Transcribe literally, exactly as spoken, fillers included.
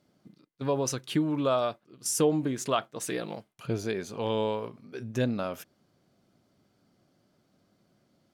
Det var bara så coola zombie-slaktarscener. Precis, och denna